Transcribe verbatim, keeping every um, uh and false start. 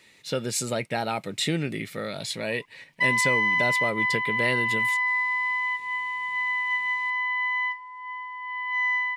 So this is like that opportunity for us, right? And so that's why we took advantage of